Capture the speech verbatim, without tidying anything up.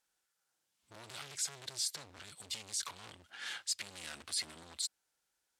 Både Alexander den store og Djingis khan spionerade på sina motståndare.